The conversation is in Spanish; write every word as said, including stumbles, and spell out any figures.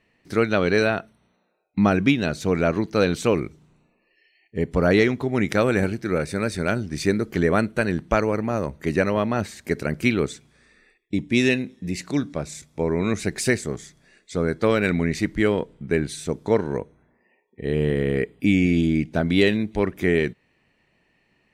Entró en la vereda Malvinas, sobre la Ruta del Sol. Eh, por ahí hay un comunicado del Ejército de Liberación Nacional diciendo que levantan el paro armado, que ya no va más, que tranquilos, y piden disculpas por unos excesos, sobre todo en el municipio del Socorro, eh, y también porque